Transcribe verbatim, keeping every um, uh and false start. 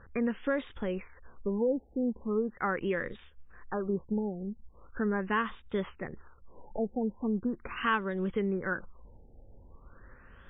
In the first place, the voice soon closed our ears, at least mine, from a vast distance, or from some deep cavern within the earth.